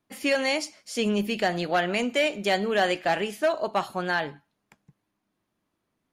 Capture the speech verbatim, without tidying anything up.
Varias acepciones significan igualmente llanura de carrizo o pajonal.